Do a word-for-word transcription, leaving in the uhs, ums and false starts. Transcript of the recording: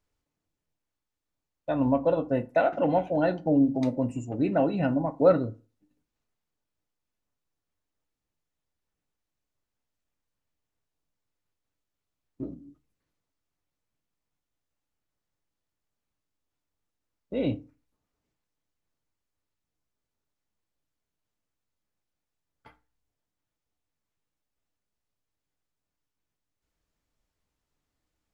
O sea, no me acuerdo, te- estaba traumado con algo, con, como con su sobrina o hija, no me acuerdo. Sí,